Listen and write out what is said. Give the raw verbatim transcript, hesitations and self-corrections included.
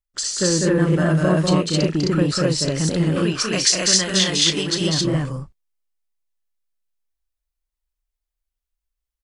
So the number of objects to be processed can increase exponentially with each level.